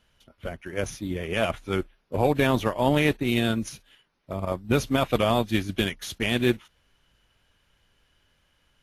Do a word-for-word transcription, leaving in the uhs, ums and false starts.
factor S C A F. So the hold downs are only at the ends. Uh, this methodology has been expanded